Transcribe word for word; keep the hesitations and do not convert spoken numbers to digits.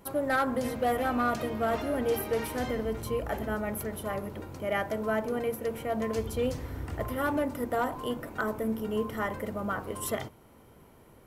નામ બિજબહેરામાં આતંકવાદીઓ અને સુરક્ષા દળ વચ્ચે અથડામણ સર્જાયું હતું ત્યારે આતંકવાદીઓ અને સુરક્ષા દળ વચ્ચે અથડામણ થતા એક આતંકીને ઠાર કરવામાં આવ્યો છે।